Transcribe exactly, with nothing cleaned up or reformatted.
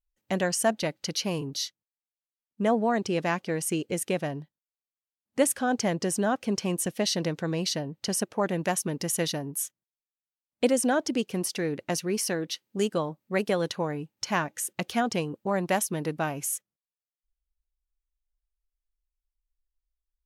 and are subject to change. No warranty of accuracy is given. This content does not contain sufficient information to support investment decisions. It is not to be construed as research, legal, regulatory, tax, accounting, or investment advice.